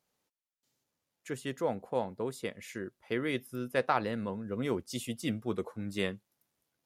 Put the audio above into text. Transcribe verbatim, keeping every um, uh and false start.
这些状况都显示培瑞兹在大联盟仍有继续进步的空间。